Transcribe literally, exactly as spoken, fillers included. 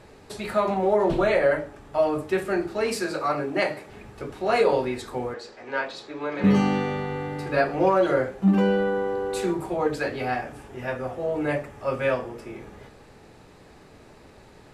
Become more aware of different places on the neck to play all these chords and not just be limited to that one or two chords that you have. You have the whole neck available to you.